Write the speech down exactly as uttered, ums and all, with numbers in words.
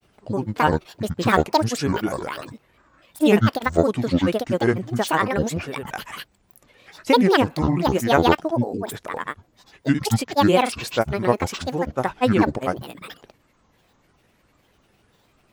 Sen jälkeen tuli vielä jatkuu uudestaan. Yksi kierroksesta rakasi vuotta ja jopa enemmän.